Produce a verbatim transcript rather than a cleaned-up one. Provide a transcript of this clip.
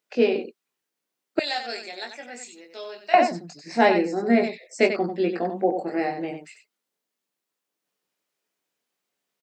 que pues la rodilla es la que recibe todo el peso. Entonces ahí es donde se complica un poco realmente.